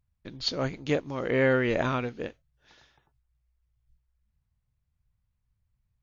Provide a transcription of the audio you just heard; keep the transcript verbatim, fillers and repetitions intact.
and so I can get more area out of it.